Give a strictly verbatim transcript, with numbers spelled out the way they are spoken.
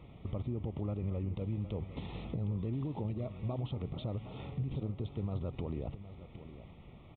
el Partido Popular en el Ayuntamiento de Vigo, y con ella vamos a repasar diferentes temas de actualidad.